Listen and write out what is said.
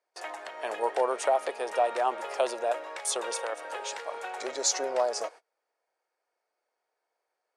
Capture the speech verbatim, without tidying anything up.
And work order traffic has died down because of that service verification part. It just streamlines up.